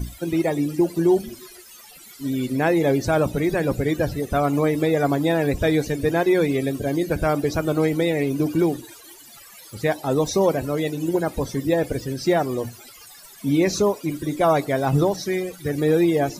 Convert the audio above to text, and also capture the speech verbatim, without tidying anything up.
de ir al Hindú Club y nadie le avisaba a los periodistas, y los periodistas estaban nueve y media de la mañana en el Estadio Centenario y el entrenamiento estaba empezando a nueve y media en el Hindú Club. O sea, a dos horas, no había ninguna posibilidad de presenciarlo. Y eso implicaba que a las doce del mediodía,